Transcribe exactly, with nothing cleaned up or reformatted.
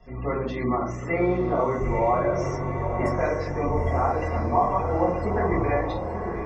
Em torno de umas seis a oito horas. Espero te ter voltado essa nova rua super vibrante.